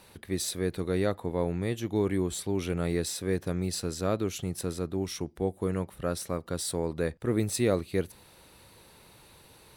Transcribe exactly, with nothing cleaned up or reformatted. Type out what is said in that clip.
U crkvi Svetoga Jakova u Međugorju služena je sveta misa zadušnica za dušu pokojnog fra Slavka Solde, provincijal Hercegovine.